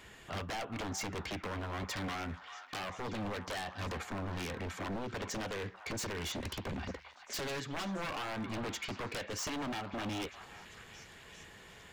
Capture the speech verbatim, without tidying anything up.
Uh, that we don't see the people in the long-term run uh, holding more debt, either formally or informally, but it's another consideration to keep in mind. So there's one more arm in which people get the same amount of money